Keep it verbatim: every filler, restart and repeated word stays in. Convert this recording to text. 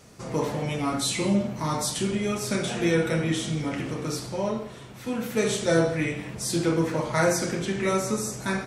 Performing Arts Room, Art Studio, central air conditioned multipurpose hall, full-fledged library suitable for higher secondary classes and